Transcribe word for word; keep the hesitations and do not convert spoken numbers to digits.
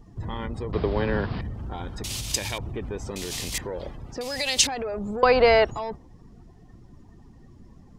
times over the winter uh, to, to help get this under control. So we're going to try to avoid it all